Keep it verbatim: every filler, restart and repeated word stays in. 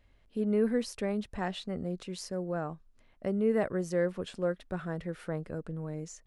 He knew her strange, passionate nature so well, and knew that reserve which lurked behind her frank, open ways.